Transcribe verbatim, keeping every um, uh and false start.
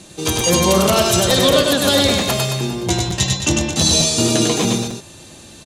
El borracho, el borracho está ahí.